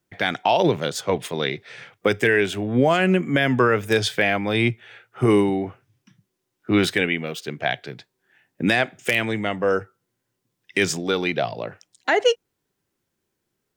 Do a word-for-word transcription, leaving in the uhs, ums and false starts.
on all of us, hopefully. But there is one member of this family who, who is going to be most impacted. And that family member is Lily Dollar. I think